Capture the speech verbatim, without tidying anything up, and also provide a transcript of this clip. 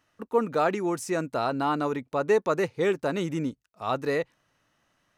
ನೋಡ್ಕೊಂಡ್ ಗಾಡಿ ಓಡ್ಸಿ ಅಂತ ನಾನ್ ಅವ್ರಿಗ್ ಪದೇ ಪದೇ ಹೇಳ್ತನೇ ಇದೀನಿ, ಆದ್ರೆ